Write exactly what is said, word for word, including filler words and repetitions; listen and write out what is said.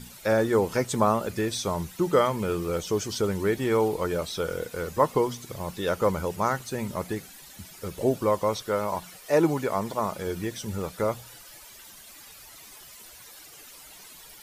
er jo rigtig meget af det, som du gør med uh, Social Selling Radio og jeres uh, blogpost, og det jeg gør med Help Marketing, og det uh, ProBlog også gør, og alle mulige andre uh, virksomheder gør.